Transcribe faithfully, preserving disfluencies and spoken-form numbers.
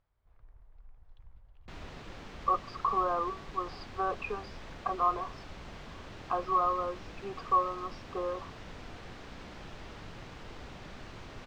Uxquerelle was virtuous and honest, as well as beautiful and austere.